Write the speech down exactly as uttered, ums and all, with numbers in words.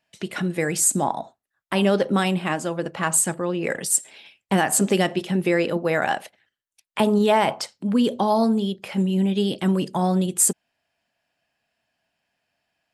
to become very small. I know that mine has over the past several years, and that's something I've become very aware of. And yet, we all need community and we all need support.